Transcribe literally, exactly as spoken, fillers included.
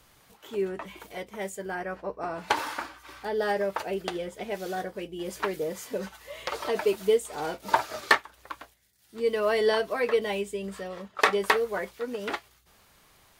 cute. It has a lot of uh, a lot of ideas. I have a lot of ideas for this, so I picked this up. You know, I love organizing, so this will work for me.